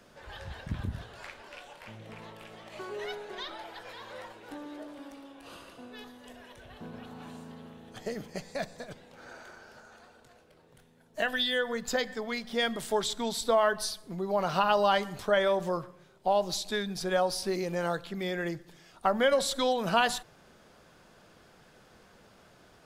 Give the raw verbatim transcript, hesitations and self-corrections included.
Amen. Every year we take the weekend before school starts, and we want to highlight and pray over all the students at L C and in our community. Our middle school and high school